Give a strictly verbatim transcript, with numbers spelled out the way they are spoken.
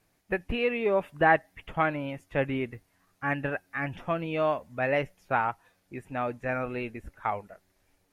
The theory of that Pittoni studied under Antonio Balestra is now generally discounted.